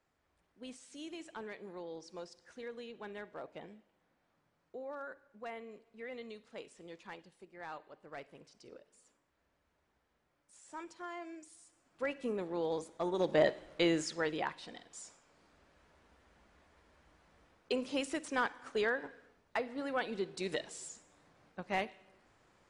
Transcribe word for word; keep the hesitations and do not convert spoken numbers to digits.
We see these unwritten rules most clearly when they're broken, or when you're in a new place and you're trying to figure out what the right thing to do is. Sometimes breaking the rules a little bit is where the action is. In case it's not clear, I really want you to do this, okay?